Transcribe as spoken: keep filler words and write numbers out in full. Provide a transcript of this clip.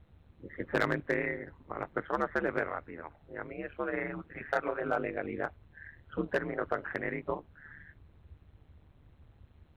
Y sinceramente a las personas se les ve rápido. Y a mí eso de utilizarlo de la legalidad es un término tan genérico.